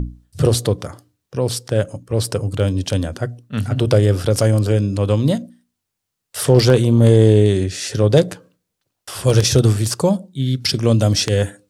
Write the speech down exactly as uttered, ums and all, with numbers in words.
prostota. Proste, proste ograniczenia, tak? Mhm. A tutaj wracając no, do mnie, tworzę im środek, tworzę środowisko i przyglądam się